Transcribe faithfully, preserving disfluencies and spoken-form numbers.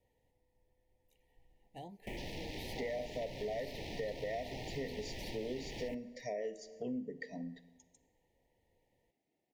Der Verbleib der Werke ist größtenteils unbekannt.